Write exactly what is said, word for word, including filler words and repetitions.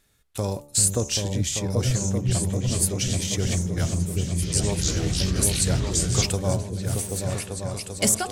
To sto trzydzieści osiem milionów sto trzydzieści osiem milionów złotych inwestycja kosztowała.